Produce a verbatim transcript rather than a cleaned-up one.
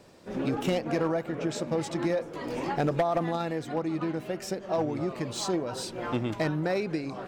You can't get a record you're supposed to get. And the bottom line is, what do you do to fix it? Oh, well, you can sue us. Mm-hmm. And maybe